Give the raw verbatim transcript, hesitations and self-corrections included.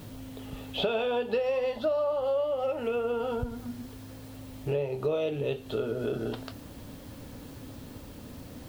se désolent les goélettes.